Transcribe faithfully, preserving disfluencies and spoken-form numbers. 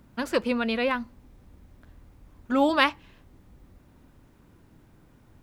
หนังสือพิมพ์วันนี้แล้วยังรู้ไหม